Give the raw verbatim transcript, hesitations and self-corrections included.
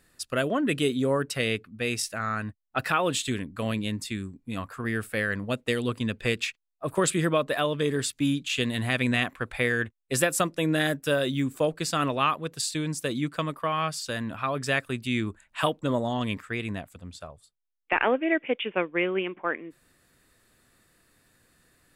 But I wanted to get your take based on a college student going into, you know, career fair and what they're looking to pitch. Of course, we hear about the elevator speech and, and having that prepared. Is that something that uh, you focus on a lot with the students that you come across? And how exactly do you help them along in creating that for themselves? The elevator pitch is a really important